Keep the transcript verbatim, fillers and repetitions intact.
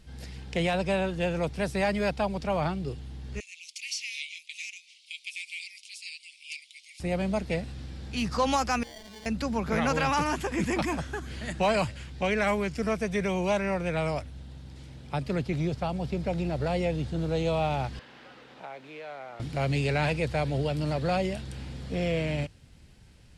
que ya desde, desde los trece años ya estábamos trabajando. Desde los trece años, claro. Yo empecé a trabajar a los trece años y a los catorce ya me embarqué. ¿Y cómo ha cambiado la juventud? Porque hoy no trabajan hasta que tengan... Hoy, hoy la juventud no te tiene que jugar en el ordenador. Antes los chiquillos estábamos siempre aquí en la playa, diciéndole yo a, aquí a, a Miguel Ángel que estábamos jugando en la playa. Eh,